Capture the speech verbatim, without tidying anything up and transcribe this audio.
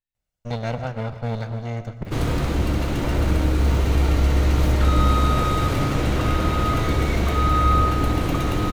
De larvas debajo de las uñas de tus pies.